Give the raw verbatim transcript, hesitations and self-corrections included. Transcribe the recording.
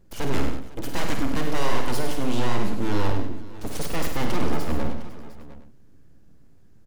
I tutaj tak naprawdę okazuje się, że to wszystko jest połączone ze sobą.